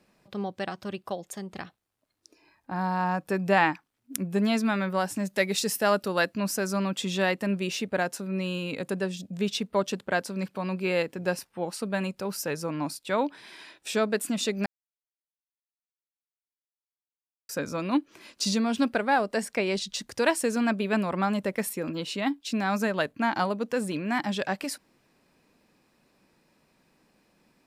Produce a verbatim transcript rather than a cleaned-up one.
Potom operátori call centra. A teda, dnes máme vlastne tak ešte stále tú letnú sezónu, čiže aj ten vyšší pracovný, teda vyšší počet pracovných ponúk je teda spôsobený tou sezónnosťou. Všeobecne však na sezónu. Čiže možno prvá otázka je, že či, ktorá sezóna býva normálne taká silnejšia? Či naozaj letná, alebo tá zimná? A že aké sú